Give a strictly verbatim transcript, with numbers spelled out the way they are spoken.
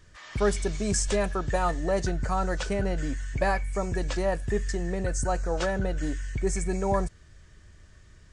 First to be Stanford-bound legend Connor Kennedy, back from the dead, fifteen minutes like a remedy. This is the norm.